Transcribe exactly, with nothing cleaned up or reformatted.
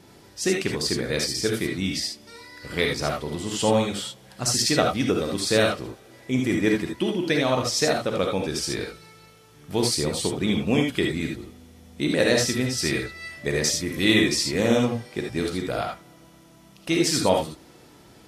Sei que você merece ser feliz, realizar todos os sonhos, assistir a vida dando certo, entender que tudo tem a hora certa para acontecer. Você é um sobrinho muito querido e merece vencer, merece viver esse ano que Deus lhe dá. Que esses novos